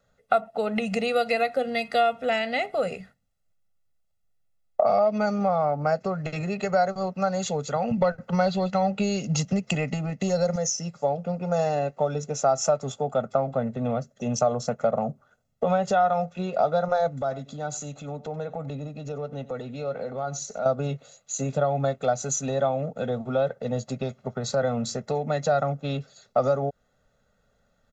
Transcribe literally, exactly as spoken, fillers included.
आपको डिग्री वगैरह करने का प्लान है कोई? आ, मैम आ, मैं तो डिग्री के बारे में उतना नहीं सोच रहा हूँ, बट मैं सोच रहा हूँ कि जितनी क्रिएटिविटी अगर मैं सीख पाऊँ, क्योंकि मैं कॉलेज के साथ साथ उसको करता हूँ, कंटिन्यूअस तीन सालों से कर रहा हूँ। तो मैं चाह रहा हूँ कि अगर मैं बारीकियां सीख लूँ तो मेरे को डिग्री की जरूरत नहीं पड़ेगी, और एडवांस अभी सीख रहा हूँ, मैं क्लासेस ले रहा हूँ रेगुलर, एन एस डी के एक प्रोफेसर है उनसे, तो मैं चाह रहा हूँ कि अगर वो